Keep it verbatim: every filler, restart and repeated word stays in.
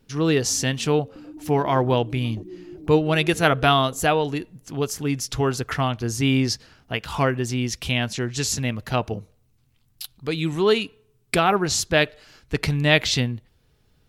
is really essential for our well-being. But when it gets out of balance, that will lead, what leads towards the chronic disease, like heart disease, cancer, just to name a couple. But you really got to respect the connection